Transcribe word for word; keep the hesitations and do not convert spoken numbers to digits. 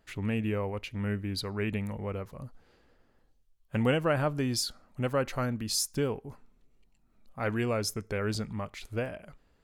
social media or watching movies or reading or whatever. And whenever I have these, whenever I try and be still, I realize that there isn't much there.